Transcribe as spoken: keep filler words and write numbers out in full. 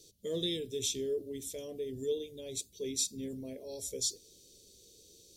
Earlier this year, we found a really nice place near my office.